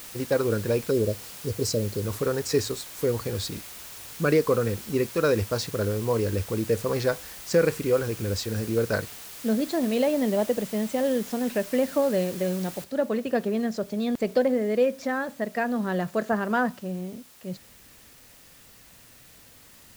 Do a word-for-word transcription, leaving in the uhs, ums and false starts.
militar durante la dictadura y expresaron que no fueron excesos, fue un genocidio. María Coronel, directora del Espacio para la Memoria de la Escuelita de Famaillá, se refirió a las declaraciones del libertario. Los dichos de Milei en el debate presidencial son el reflejo de, de una postura política que vienen sosteniendo sectores de derecha cercanos a las Fuerzas Armadas que... que